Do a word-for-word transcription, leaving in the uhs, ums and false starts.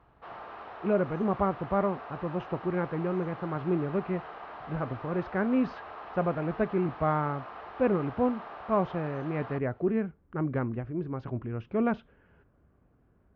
Λέω ρε παιδί μου, πάω να το πάρω, να το δώσω στο κούρι να τελειώνουμε γιατί θα μας μείνει εδώ και δεν θα το φορέσει κανείς, τσάμπα τα λεφτά κλπ. Παίρνω λοιπόν, πάω σε μια εταιρεία courier, να μην κάνουμε διαφήμιση, μας έχουν πληρώσει κιόλας.